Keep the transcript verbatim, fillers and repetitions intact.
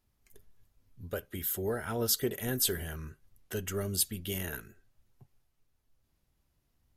But before Alice could answer him, the drums began.